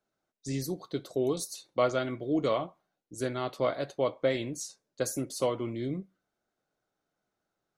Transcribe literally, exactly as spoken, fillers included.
Sie suchte Trost bei seinem Bruder, Senator Edward Baines, dessen Pseudonym